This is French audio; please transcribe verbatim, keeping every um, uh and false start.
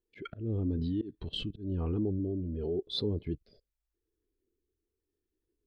Alain Ramadier pour soutenir l'amendement numéro cent vingt-huit.